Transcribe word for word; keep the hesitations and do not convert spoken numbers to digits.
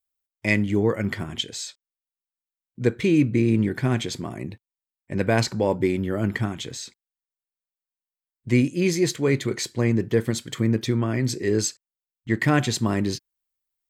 and your unconscious. The P being your conscious mind, and the basketball being your unconscious. The easiest way to explain the difference between the two minds is your conscious mind is